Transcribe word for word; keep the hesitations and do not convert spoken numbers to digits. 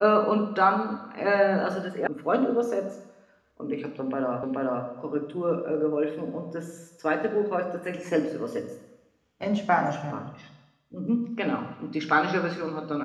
Äh, und dann, äh, also das erste Freund übersetzt und ich habe dann bei der, bei der Korrektur äh, geholfen und das zweite Buch habe ich tatsächlich selbst übersetzt. In Spanisch? Spanisch. Mhm, genau. Und die spanische Version hat dann